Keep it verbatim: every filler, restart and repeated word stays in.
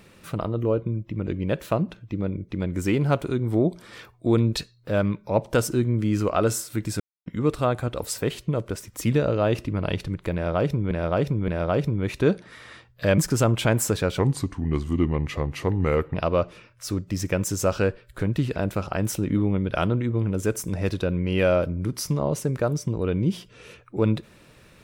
von anderen Leuten, die man irgendwie nett fand, die man, die man gesehen hat irgendwo. Und ähm, ob das irgendwie so alles wirklich so einen Übertrag hat aufs Fechten, ob das die Ziele erreicht, die man eigentlich damit gerne erreichen, wenn er erreichen, wenn er erreichen möchte. Ähm, insgesamt scheint es das ja schon zu tun, das würde man schon, schon merken. Aber so diese ganze Sache, könnte ich einfach einzelne Übungen mit anderen Übungen ersetzen, hätte dann mehr Nutzen aus dem Ganzen oder nicht? Und